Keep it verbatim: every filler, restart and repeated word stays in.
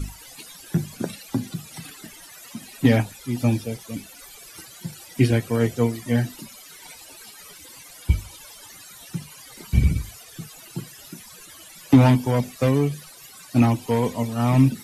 Yeah, he's on second. He's like right over here. You want to go up those, and I'll go around.